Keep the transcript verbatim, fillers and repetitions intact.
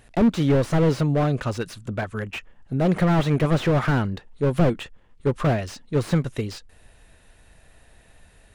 Empty your cellars and wine closets of the beverage, and then come out and give us your hand, your vote, your prayers, your sympathies.